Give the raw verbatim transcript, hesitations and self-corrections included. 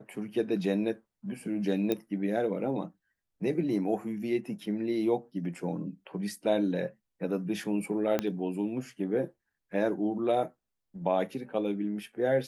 Türkiye'de cennet, bir sürü cennet gibi yer var ama ne bileyim o hüviyeti, kimliği yok gibi çoğunun. Turistlerle ya da dış unsurlarca bozulmuş gibi. Eğer Urla bakir kalabilmiş bir yerse